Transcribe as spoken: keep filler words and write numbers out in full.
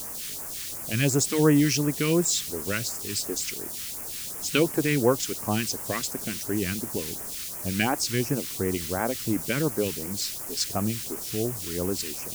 And as the story usually goes, the rest is history. Stoke today works with clients across the country and the globe, and Matt's vision of creating radically better buildings is coming to full realization.